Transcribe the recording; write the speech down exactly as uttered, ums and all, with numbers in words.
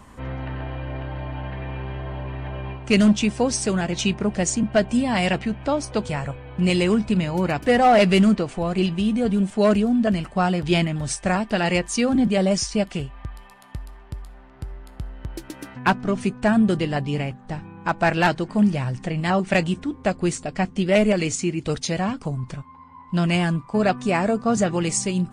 Che non ci fosse una reciproca simpatia era piuttosto chiaro, nelle ultime ore però è venuto fuori il video di un fuori onda nel quale viene mostrata la reazione di Alessia che, approfittando della diretta, ha parlato con gli altri naufraghi. Tutta questa cattiveria le si ritorcerà contro. Non è ancora chiaro cosa volesse intendere